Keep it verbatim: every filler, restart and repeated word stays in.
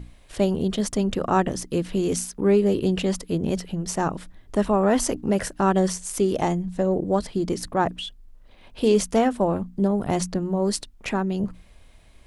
thing interesting to others if he is really interested in it himself. The thoracic makes others see and feel what he describes. He is therefore known as the most charming.